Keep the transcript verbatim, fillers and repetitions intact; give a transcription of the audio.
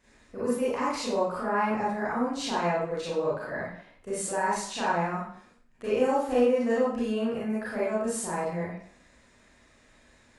It was the actual crying of her own child which awoke her, this last child, the ill-fated little being in the cradle beside her.